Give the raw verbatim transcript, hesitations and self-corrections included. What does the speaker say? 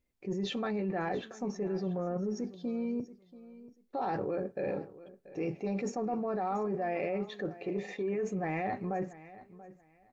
que existe uma realidade que são seres humanos e que, claro, é, é, tem, tem a questão da moral e da ética, do que ele fez, né? Mas